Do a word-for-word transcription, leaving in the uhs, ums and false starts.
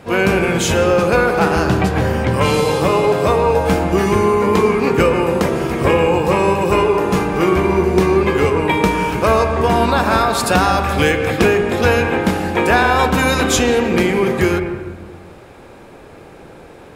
Went and shut her eye. Ho, ho, ho, who wouldn't go? Ho, ho, ho, who wouldn't go? Up on the housetop, click, click, click, down through the chimney with good